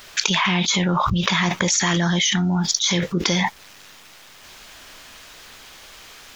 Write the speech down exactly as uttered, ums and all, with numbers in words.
دی هر چه رخ میدهد به صلاح شماست چه بوده؟